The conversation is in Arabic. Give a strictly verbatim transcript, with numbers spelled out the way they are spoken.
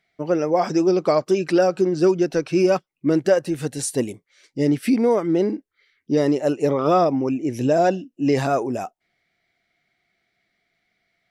مثلا واحد يقول لك أعطيك لكن زوجتك هي من تأتي فتستلم. يعني في نوع من يعني الإرغام والإذلال لهؤلاء.